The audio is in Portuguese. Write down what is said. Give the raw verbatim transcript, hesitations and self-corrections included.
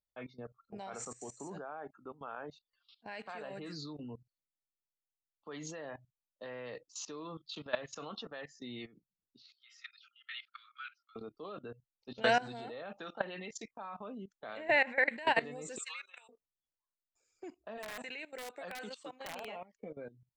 né? Porque o cara foi pra outro Nossa. lugar e tudo mais. Ai, que Cara, ódio. resumo. Pois é, é, se eu tivesse, se eu não tivesse esquecido de verificar essa coisa toda, se eu tivesse ido Aham. direto, eu estaria nesse carro aí, cara. É Eu verdade, estaria você nesse se rolê. livrou. Você É, se livrou por é causa porque, da sua tipo, mania. caraca, velho.